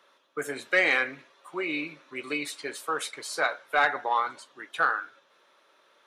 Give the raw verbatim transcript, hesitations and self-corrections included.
With his band, Cui released his first cassette, "Vagabonds Return".